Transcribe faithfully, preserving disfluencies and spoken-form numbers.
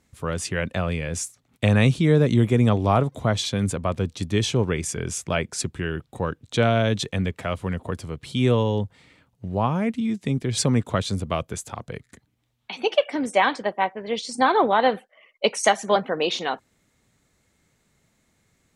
for us here at Elias. And I hear that you're getting a lot of questions about the judicial races like Superior Court Judge and the California Courts of Appeal. Why do you think there's so many questions about this topic? I think it comes down to the fact that there's just not a lot of accessible information out there.